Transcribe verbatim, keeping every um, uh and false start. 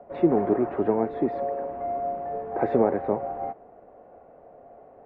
티 농도를 조정할 수 있습니다. 다시 말해서